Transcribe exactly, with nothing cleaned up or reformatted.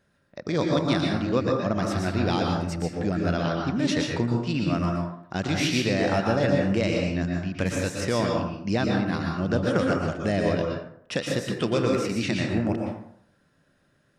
Io ogni anno dico, vabbè, ormai sono arrivati, non si può più andare avanti, invece continuano a riuscire ad avere un gain di prestazioni di anno in anno davvero ragguardevole. Cioè, se tutto quello che si dice nei rumor